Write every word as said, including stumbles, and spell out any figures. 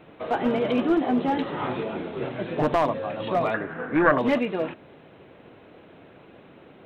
أن يعيدون أم جاز؟ مطالب هذا. اي والله. نبي دور.